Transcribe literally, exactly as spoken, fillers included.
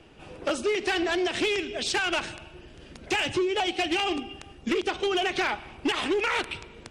أصديت النخيل الشامخ تأتي إليك اليوم لتقول لك نحن معك